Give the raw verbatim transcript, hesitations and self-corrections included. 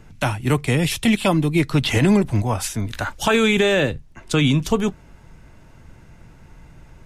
이렇게 슈틸리케 감독이 그 재능을 본 것 같습니다. 화요일에 저 인터뷰